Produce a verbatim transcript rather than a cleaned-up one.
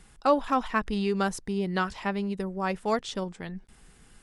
Oh, how happy you must be in not having either wife or children.